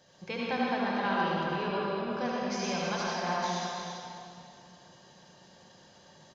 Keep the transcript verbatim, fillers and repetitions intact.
Intenten penetrar a l'interior un carnisser emmascarat